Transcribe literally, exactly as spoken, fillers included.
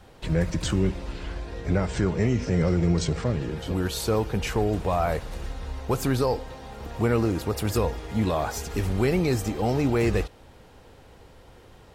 Connected to it and not feel anything other than what's in front of you. So we're so controlled by what's the result? Win or lose, what's the result? You lost. If winning is the only way that